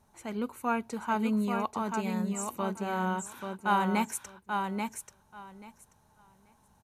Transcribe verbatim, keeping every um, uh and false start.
So I look forward to having your audience for the uh, next uh, next uh, next